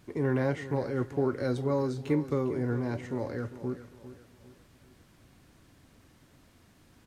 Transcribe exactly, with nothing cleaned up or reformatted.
International Airport as well as Gimpo International Airport.